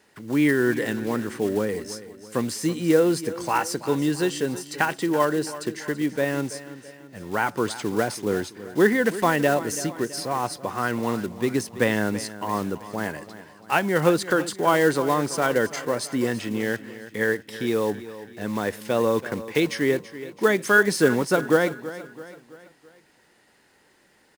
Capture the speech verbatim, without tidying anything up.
weird and wonderful ways. From C E Os to classical musicians, tattoo artists to tribute bands, and rappers to wrestlers, we're here to find out the secret sauce behind one of the biggest bands on the planet. I'm your host, Kurt Squires, alongside our trusty engineer, Eric Keelb, and my fellow compatriot, Greg Ferguson. What's up, Greg?